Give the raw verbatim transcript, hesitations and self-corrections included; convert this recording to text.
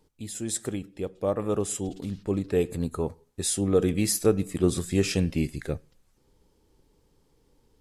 I suoi scritti apparvero su "Il Politecnico" e sulla "Rivista di Filosofia Scientifica".